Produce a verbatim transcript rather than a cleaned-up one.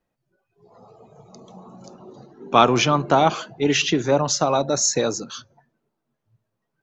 Para o jantar, eles tiveram salada Cesar.